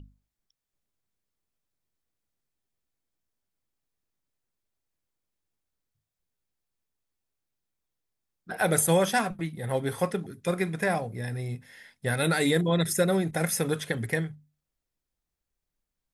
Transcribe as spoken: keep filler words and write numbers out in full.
لا بس هو شعبي، يعني هو بيخاطب التارجت بتاعه يعني. يعني انا ايام وانا في ثانوي، انت عارف السندوتش كان بكام؟